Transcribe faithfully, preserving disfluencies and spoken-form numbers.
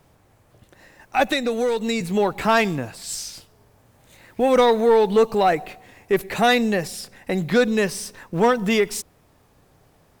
I think the world needs more kindness. What would our world look like if kindness and goodness weren't the exception?